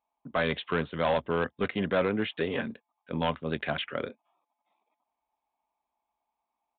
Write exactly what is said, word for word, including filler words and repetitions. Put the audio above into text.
by an experienced developer looking to better understand the long-term tax credit.